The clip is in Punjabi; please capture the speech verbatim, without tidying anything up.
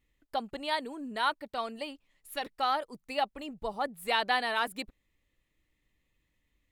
ਕੰਪਨੀਆਂ ਨੂੰ ਨਾ ਕਟਾਉਣ ਲਈ ਸਰਕਾਰ ਉੱਤੇ ਆਪਣੀ ਬਹੁਤ ਜ਼ਿਆਦਾ ਨਾਰਾਜ਼ਗੀ ਪ੍ਰਗਟ